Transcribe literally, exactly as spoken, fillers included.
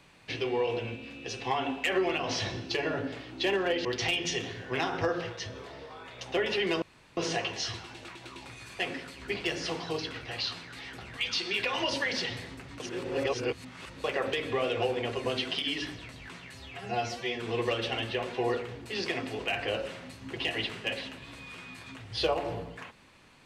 to the world, and is upon everyone else. Gener generation, we're tainted. We're not perfect. thirty-three milliseconds. I think we could get so close to perfection. Reach it. We can almost reach it. Like our big brother holding up a bunch of keys, and us being the little brother trying to jump for it. He's just gonna pull it back up. We can't reach perfection. So